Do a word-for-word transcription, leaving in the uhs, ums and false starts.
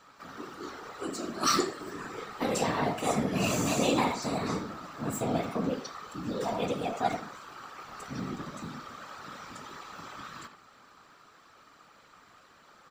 अचार करने में नहीं डालते हैं, वैसे मेरे को भी लग गया पर